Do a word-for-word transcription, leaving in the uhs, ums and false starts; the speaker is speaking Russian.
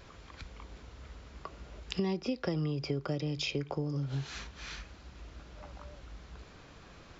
найди комедию горячие головы